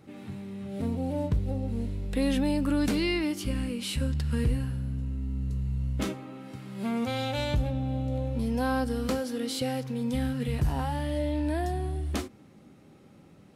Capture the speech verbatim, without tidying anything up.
Прижми к груди, ведь я еще твоя. Не надо возвращать меня в реальность.